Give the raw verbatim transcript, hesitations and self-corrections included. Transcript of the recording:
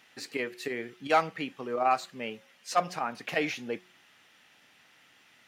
give to young people who ask me sometimes, occasionally,